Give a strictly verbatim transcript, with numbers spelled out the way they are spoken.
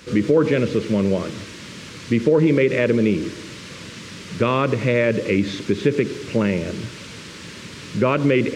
before Genesis one one, before he made Adam and Eve, God had a specific plan. God made